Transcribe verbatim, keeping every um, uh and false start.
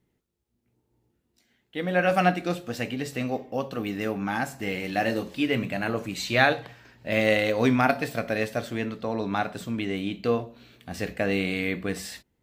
¿Qué me hará, fanáticos? Pues aquí les tengo otro video más de Laredo Kid de mi canal oficial. Eh, hoy martes trataré de estar subiendo todos los martes un videíto acerca de pues